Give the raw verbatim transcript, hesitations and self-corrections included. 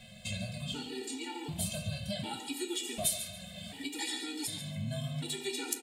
Dlatego, że miał ostatnie temat i wy go śpiewacie. I to jest naprawdę... No, o czym wiedziałem.